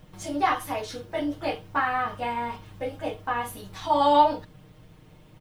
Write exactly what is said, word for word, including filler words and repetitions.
ฉันอยากใส่ชุดเป็นเกล็ดปลาแกเป็นเกล็ดปลาสีทอง